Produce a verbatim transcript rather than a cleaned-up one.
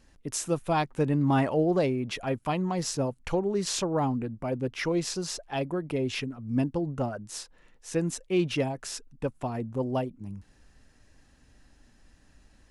It's the fact that in my old age, I find myself totally surrounded by the choicest aggregation of mental duds since Ajax defied the lightning.